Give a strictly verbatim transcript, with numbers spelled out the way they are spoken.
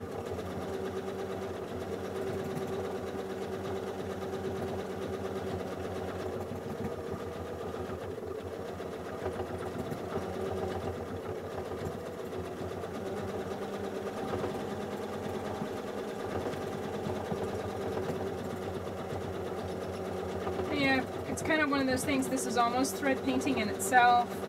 Yeah, it's kind of one of those things. This is almost thread painting in itself.